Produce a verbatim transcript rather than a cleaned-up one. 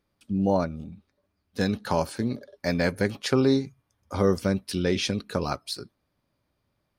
moaning, then coughing, and eventually her ventilation collapsed.